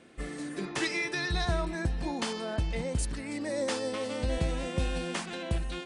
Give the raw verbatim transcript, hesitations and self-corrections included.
Une pluie de larmes ne pourra exprimer